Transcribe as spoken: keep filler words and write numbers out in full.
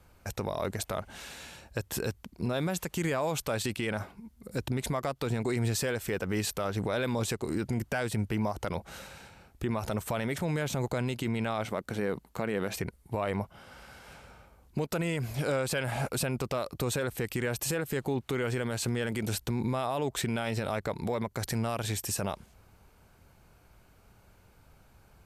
Että vaan oikeastaan. Et, et, no en mä sitä kirjaa ostaisi ikinä. Että miksi mä katsoisin jonkun ihmisen selfieitä viisisataa sivua, ellei mä olisi jotenkin täysin pimahtanut, pimahtanut fani. Miksi mun mielestä on koko ajan Nicki Minaj, vaikka se Kanye Westin vaimo. Mutta niin, sen, sen tota, tuo selfie-kirja. Sitten selfie-kulttuuri on siinä mielessä mielenkiintoista, että mä aluksi näin sen aika voimakkaasti narsistisena